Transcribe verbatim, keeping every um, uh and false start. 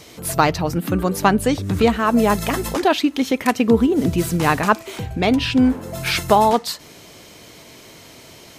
zweitausendfünfundzwanzig. Wir haben ja ganz unterschiedliche Kategorien in diesem Jahr gehabt. Menschen, Sport,